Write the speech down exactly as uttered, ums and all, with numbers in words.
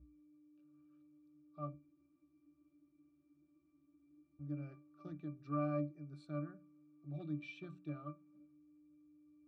Um, I'm going to click and drag in the center. I'm holding shift down.